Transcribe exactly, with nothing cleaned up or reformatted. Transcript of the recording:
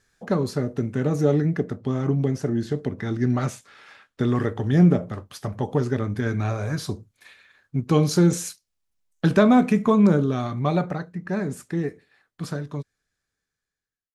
O sea, te enteras de alguien que te puede dar un buen servicio porque alguien más te lo recomienda, pero pues tampoco es garantía de nada eso. Entonces, el tema aquí con eh, la mala práctica es que, pues, el